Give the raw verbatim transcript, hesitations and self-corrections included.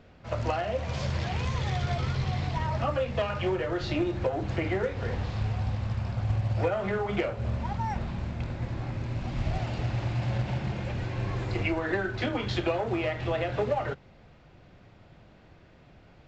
The flag? How many thought you would ever see both figure eight race? Well, here we go. If you were here two weeks ago, we actually had the water.